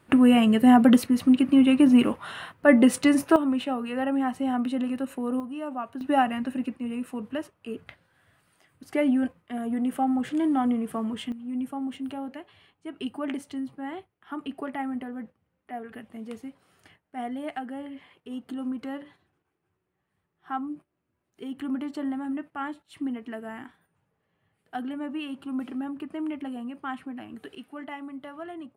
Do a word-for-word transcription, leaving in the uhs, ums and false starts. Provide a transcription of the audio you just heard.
To ए आएंगे, तो यहाँ पर डिस्प्लेसमेंट कितनी हो जाएगी, ज़ीरो। पर डिस्टेंस तो हमेशा होगी, अगर हम यहाँ से यहाँ पे चलेंगे तो फोर होगी, और वापस भी आ रहे हैं तो फिर कितनी हो जाएगी, फोर प्लस एट। उसके बाद you uniform motion and non uniform motion. Uniform motion क्या होता है, जब इक्वल डिस्टेंस में है हम इक्वल टाइम इंटरवल ट्रैवल करते हैं। जैसे पहले अगर एक किलोमीटर हम एक किलोमीटर चलने में हमने पाँच मिनट लगाया, अगले में भी एक किलोमीटर में हम कितने मिनट लगाएंगे, पाँच मिनट लगाएंगे। तो इक्वल टाइम इंटरवल एंड